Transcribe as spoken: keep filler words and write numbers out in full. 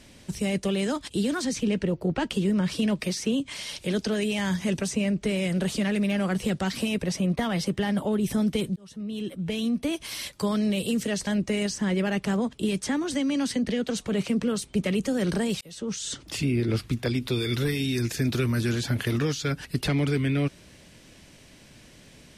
ciudad de Toledo, y yo no sé si le preocupa, que yo imagino que sí. El otro día el presidente regional Emiliano García Paje presentaba ese plan Horizonte dos mil veinte con infraestructuras a llevar a cabo, y echamos de menos, entre otros, por ejemplo, Hospitalito del Rey, Jesús. Sí, el Hospitalito del Rey, el Centro de Mayores Ángel Rosa, echamos de menos